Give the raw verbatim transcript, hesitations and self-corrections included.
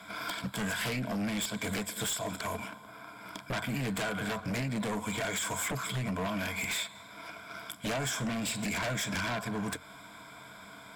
dat er geen onmenselijke wetten tot stand komen. Maak u ieder duidelijk dat mededogen juist voor vluchtelingen belangrijk is. Juist voor mensen die huis en haard hebben moeten